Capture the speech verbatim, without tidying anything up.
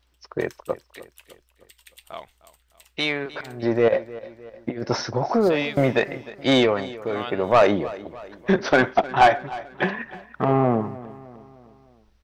机使って。っていう感じで言うとすごく見ていいように聞こえるけど、まあいいよ。それは、はい。うん。